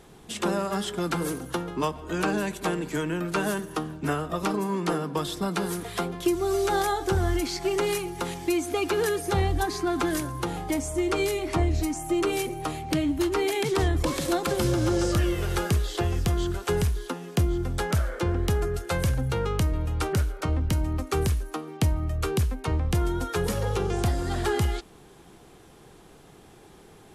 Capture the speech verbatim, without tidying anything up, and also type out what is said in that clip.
Aşka aşkadır, lap yürekten, gönülden, ne ağıl ne başladı. Kim anladı eşkini, bizde gözle kaşladı. Destini, her jestini, kalbimle hoşladı.